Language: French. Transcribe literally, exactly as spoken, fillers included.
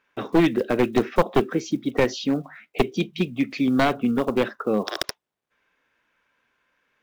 rude avec de fortes précipitations est typique du climat du Nordvercors.